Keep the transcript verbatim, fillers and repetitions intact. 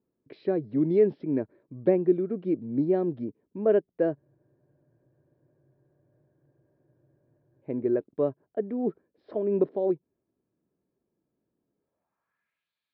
Rickshaw ꯌꯨꯅꯤꯌꯟꯁꯤꯡꯅ ꯕꯦꯡꯒꯂꯨꯔꯨꯒꯤ ꯃꯤꯌꯥꯝꯒꯤ ꯃꯔꯛꯇ ꯍꯦꯟꯒꯠꯂꯛꯄ ꯑꯗꯨ ꯁꯥꯎꯅꯤꯡꯕ ꯐꯥꯎꯏ꯫